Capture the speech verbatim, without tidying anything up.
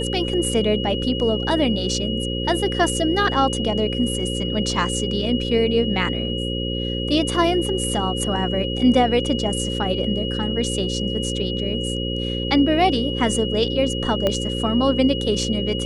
has been considered by people of other nations as a custom not altogether consistent with chastity and purity of manners. The Italians themselves, however, endeavored to justify it in their conversations with strangers, and Baretti has of late years published a formal vindication of it